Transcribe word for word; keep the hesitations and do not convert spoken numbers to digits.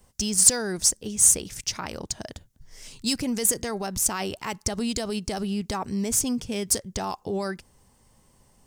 deserves a safe childhood. You can visit their website at w w w dot missing kids dot org.